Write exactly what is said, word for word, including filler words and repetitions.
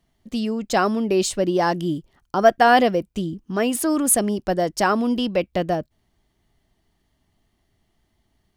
ಪಾರ್ವತಿಯು ಚಾಮುಂಡೇಶ್ವರಿಯಾಗಿ ಅವತಾರವೆತ್ತಿ ಮೈಸೂರು ಸಮೀಪದ ಚಾಮುಂಡಿಬೆಟ್ಟದ